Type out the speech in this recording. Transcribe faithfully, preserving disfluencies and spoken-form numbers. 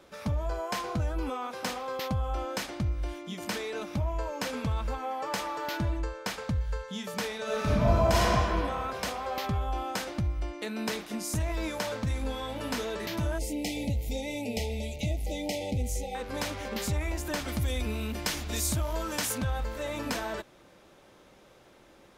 hole in my heart. You've made a hole in my heart. You've made a hole in my heart. And they can say what they want, but it doesn't mean a thing. Only if they went inside me and changed everything. This hole is nothing. Not